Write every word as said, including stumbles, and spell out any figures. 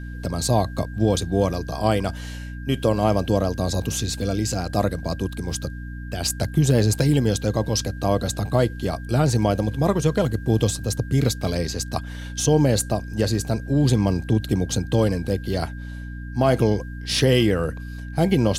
tämän saakka vuosi vuodelta aina. Nyt on aivan tuoreeltaan saatu siis vielä lisää tarkempaa tutkimusta tästä kyseisestä ilmiöstä, joka koskettaa oikeastaan kaikkia länsimaita, mutta Markus Jokelakin puhuu tuossa tästä pirstaleisesta somesta, ja siis tämän uusimman tutkimuksen toinen tekijä Michael Shyer, hänkin